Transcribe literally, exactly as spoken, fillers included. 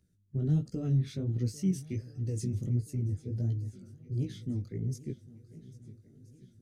Вона актуальніша в російських дезінформаційних виданнях, ніж на українських.